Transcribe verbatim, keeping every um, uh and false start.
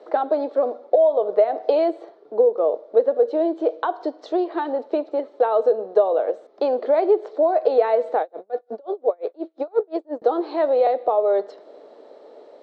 company from all of them is Google, with opportunity up to three hundred fifty thousand dollars in credits for A I startup. But don't worry, if your business don't have A I-powered